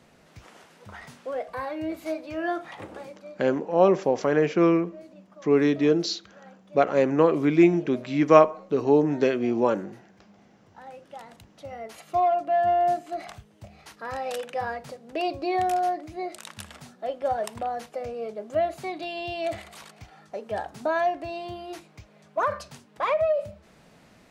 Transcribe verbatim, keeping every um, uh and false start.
Wait, I said Europe. I am all for financial prudence, but I am not willing to give up the home that we want. I got Transformers. I got Minions. I got Monster University. I got Barbies. What? Barbies?